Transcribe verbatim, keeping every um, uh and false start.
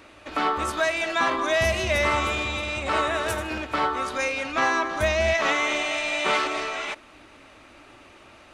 It's weighing my brain. It's weighing my brain.